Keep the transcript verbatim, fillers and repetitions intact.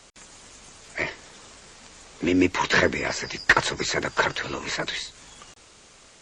მე მიფურთხებია ასეთი კაცობისა და ქართველობისათვის.